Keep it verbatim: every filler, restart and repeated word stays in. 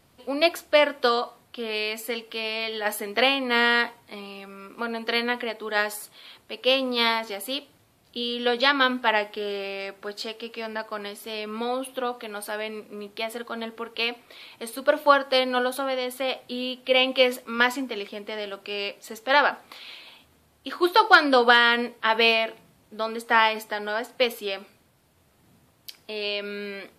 un experto que es el que las entrena, eh, bueno, entrena criaturas pequeñas y así, y lo llaman para que pues cheque qué onda con ese monstruo que no saben ni qué hacer con él porque es súper fuerte, no los obedece y creen que es más inteligente de lo que se esperaba. Y justo cuando van a ver dónde está esta nueva especie, eh,